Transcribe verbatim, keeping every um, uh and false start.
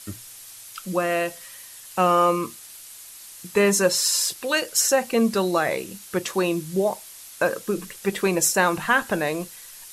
where um, there's a split second delay between what uh, between a sound happening